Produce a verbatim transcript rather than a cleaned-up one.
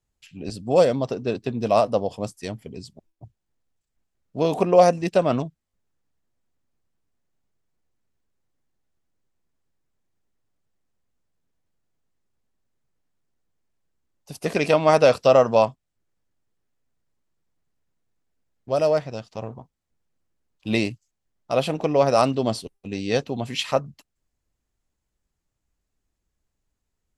في الاسبوع، يا اما تقدر تمضي العقد ابو خمس ايام في الاسبوع، وكل واحد ليه ثمنه. تفتكري كم واحد هيختار اربعه؟ ولا واحد هيختار اربعه. ليه؟ علشان كل واحد عنده مسؤوليات ومفيش حد.